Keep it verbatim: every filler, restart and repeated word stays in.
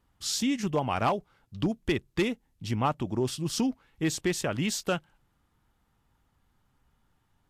Cídio do Amaral, do P T de Mato Grosso do Sul, especialista